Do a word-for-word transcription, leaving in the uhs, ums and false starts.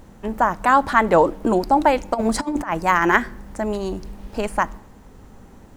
จาก เก้าพัน เดี๋ยวหนูต้องไปตรงช่องจ่ายยานะจะมีเภสัช